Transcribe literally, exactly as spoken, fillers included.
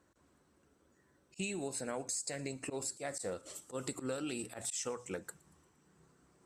He was an outstanding close catcher, particularly at short leg.